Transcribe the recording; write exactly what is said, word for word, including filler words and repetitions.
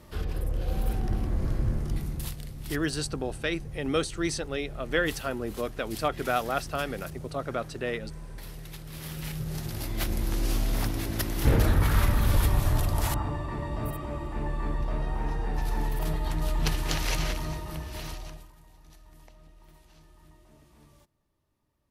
Irresistible Faith, and most recently, a very timely book that we talked about last time, and I think we'll talk about today. As